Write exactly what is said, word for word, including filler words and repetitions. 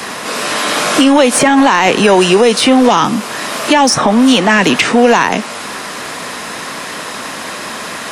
因为将来有一位君王要从你那里出来，